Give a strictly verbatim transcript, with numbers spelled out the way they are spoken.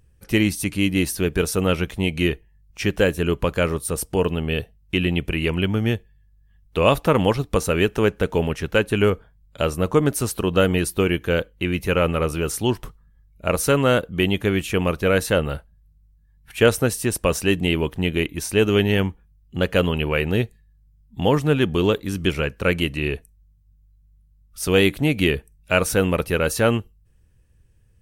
характеристики и действия персонажей книги читателю покажутся спорными или неприемлемыми, то автор может посоветовать такому читателю ознакомиться с трудами историка и ветерана разведслужб Арсена Бениковича Мартиросяна, в частности, с последней его книгой-исследованием «Накануне войны. Можно ли было избежать трагедии?». В своей книге Арсен Мартиросян